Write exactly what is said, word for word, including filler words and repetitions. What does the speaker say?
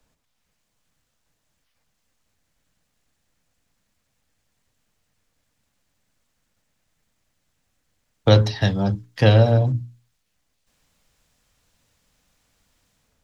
فتح مكة.